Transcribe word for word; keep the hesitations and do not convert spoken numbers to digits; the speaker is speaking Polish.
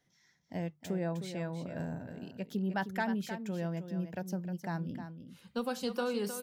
czują się, jakimi matkami się czują, jakimi pracownikami. No właśnie to jest